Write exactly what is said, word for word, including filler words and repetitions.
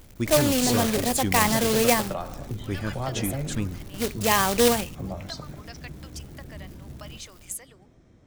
ช่วงนี้มันวันหยุดราชการนะรู้หรือยังหยุดยาวด้วย